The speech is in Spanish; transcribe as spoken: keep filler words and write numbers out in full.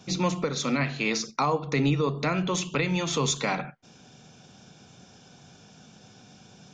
mismos personajes ha obtenido tantos premios Óscar.